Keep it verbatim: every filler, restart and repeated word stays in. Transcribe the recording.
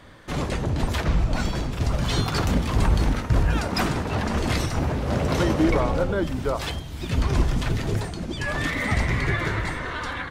Maybe I'm not you,